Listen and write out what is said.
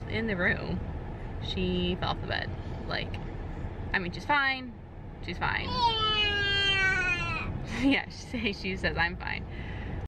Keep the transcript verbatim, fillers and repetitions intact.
in the room, she fell off the bed. Like, I mean, she's fine. She's fine. Yeah, she, she says I'm fine.